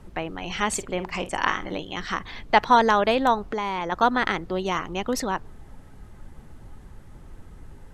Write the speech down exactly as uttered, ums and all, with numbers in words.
ไปไหมห้าสิบเล่มใครจะอ่านอะไรอย่างเงี้ยค่ะแต่พอเราได้ลองแปลแล้วก็มาอ่านตัวอย่างเนี่ยก็รู้สึกว่า